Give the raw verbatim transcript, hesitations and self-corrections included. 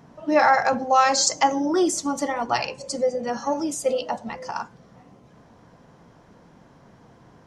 We are obliged at least once in our life to visit the holy city of Mecca.